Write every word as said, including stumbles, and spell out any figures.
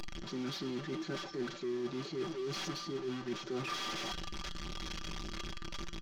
que no significa el que dirige o es que sí el director.